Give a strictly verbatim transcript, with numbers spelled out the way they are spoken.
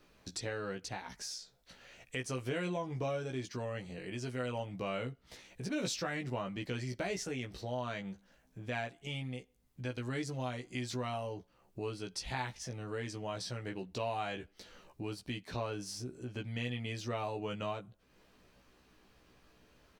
terror attacks. It's a very long bow that he's drawing here. It is a very long bow. It's a bit of a strange one because he's basically implying that in that the reason why Israel was attacked and the reason why so many people died was because the men in Israel were not